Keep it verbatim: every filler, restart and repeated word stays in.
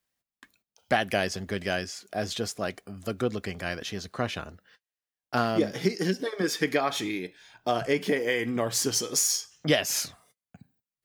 bad guys and good guys as just like the good-looking guy that she has a crush on. Um, yeah, he, his name is Higashi, uh, aka Narcissus. Yes.